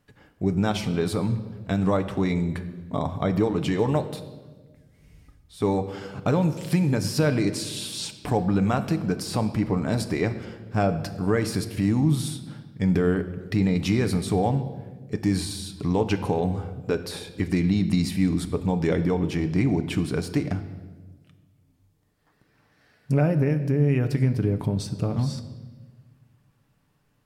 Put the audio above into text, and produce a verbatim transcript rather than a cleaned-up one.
with nationalism and right-wing uh, ideology or not. So I don't think necessarily it's problematic that some people in S D had racist views in their teenage years and so on. It is logical that if they leave these views but not the ideology, they would choose S D. Nej, det, det, jag tycker inte det är konstigt alls. Ja.